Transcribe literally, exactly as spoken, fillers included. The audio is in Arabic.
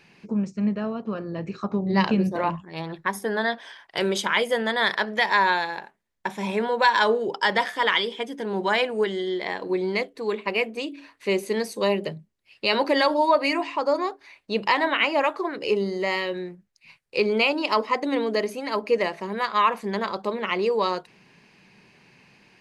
من السن دوت، ولا دي خطوة لا ممكن تعمل؟ بصراحة يعني حاسة ان انا مش عايزة ان انا ابدأ أ- افهمه بقى او ادخل عليه حتة الموبايل وال... والنت والحاجات دي في السن الصغير ده. يعني ممكن لو هو بيروح حضانة يبقى انا معايا رقم ال... الناني او حد من المدرسين او كده، فاهمة، اعرف ان انا اطمن عليه